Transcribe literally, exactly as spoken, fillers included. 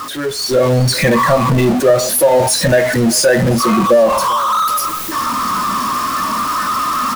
Transverse zones can accompany thrust faults connecting segments of the belt.